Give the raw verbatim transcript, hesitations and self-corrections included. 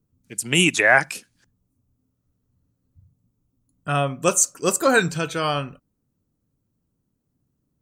It's me, Jack. Um, let's let's go ahead and touch on